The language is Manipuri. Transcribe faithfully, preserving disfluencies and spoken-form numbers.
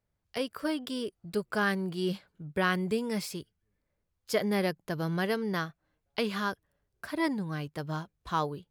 ꯑꯩꯈꯣꯏꯒꯤ ꯗꯨꯀꯥꯟꯒꯤ ꯕ꯭ꯔꯥꯟꯗꯤꯡ ꯑꯁꯤ ꯆꯠꯅꯔꯛꯇꯕ ꯃꯔꯝꯅ ꯑꯩꯍꯥꯛ ꯈꯔ ꯅꯨꯡꯉꯥꯏꯇꯕ ꯐꯥꯎꯢ ꯫